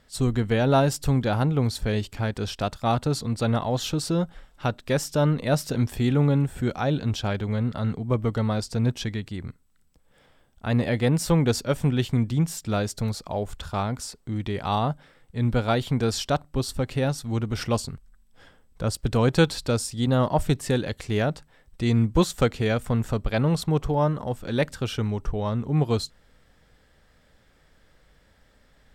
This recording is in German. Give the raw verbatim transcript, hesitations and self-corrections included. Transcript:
Zur Gewährleistung der Handlungsfähigkeit des Stadtrates und seiner Ausschüsse hat gestern erste Empfehlungen für Eilentscheidungen an Oberbürgermeister Nitsche gegeben. Eine Ergänzung des öffentlichen Dienstleistungsauftrags Ö D A in Bereichen des Stadtbusverkehrs wurde beschlossen. Das bedeutet, dass jener offiziell erklärt, den Busverkehr von Verbrennungsmotoren auf elektrische Motoren umrüstet.